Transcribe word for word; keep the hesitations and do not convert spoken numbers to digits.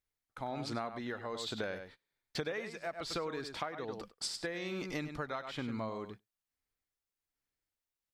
Combs, and I'll be your host today. Today's episode is titled Staying in Production Mode.